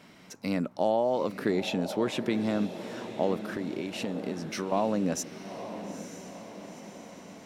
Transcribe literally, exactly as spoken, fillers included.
And all of creation is worshiping him. All of creation is drawing us